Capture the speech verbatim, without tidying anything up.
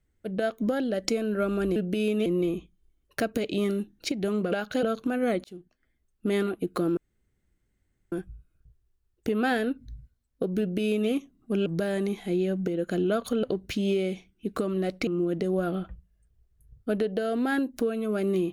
Odok bot latin romo ni bini ka pe in ci dong ba lokke lok marac meno i kome. Pi man obibini bani aye obedo ka loko opye i kom latin ngwode woko. Ododo man pwonyowa ni